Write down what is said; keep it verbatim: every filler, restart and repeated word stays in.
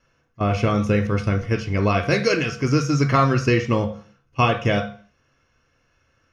Uh, Sean saying first time catching it live. Thank goodness, because this is a conversational podcast.